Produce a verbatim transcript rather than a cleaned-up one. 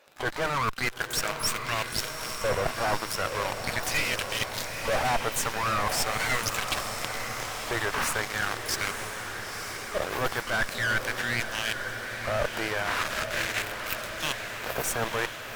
They're going to repeat themselves, the problems, or the problems that will continue to be, will happen somewhere else. So I was thinking, figure this thing out. So uh, looking back here at the drain line, uh, the uh, assembly,